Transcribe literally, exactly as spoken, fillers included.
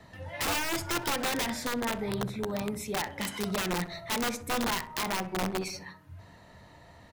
A esto queda la zona de influencia castellana al estilo aragonesa.